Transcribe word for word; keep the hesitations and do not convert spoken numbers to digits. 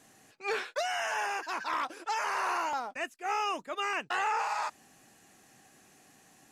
Let's go! Come on!